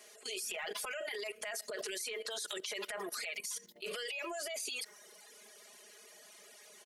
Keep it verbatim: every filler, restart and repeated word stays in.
judicial fueron electas cuatrocientas ochenta mujeres. Y podríamos decir